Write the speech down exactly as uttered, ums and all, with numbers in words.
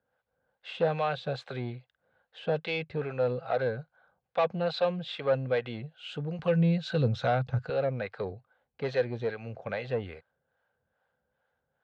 श्यामा शास्त्री, स्वाति थिरुनल आरो पापनासम सिवन बायदि सुबुंफोरनि सोलोंसा थाखो राननायखौ गेजेर गेजेर मुंख'नाय जायो।